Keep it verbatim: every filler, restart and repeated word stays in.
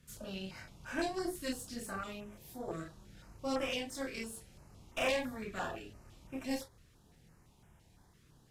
say, who was this designed for? Well, the answer is everybody, because